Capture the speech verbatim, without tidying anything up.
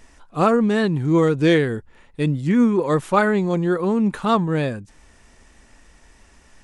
Our men who are there, and you are firing on your own comrades.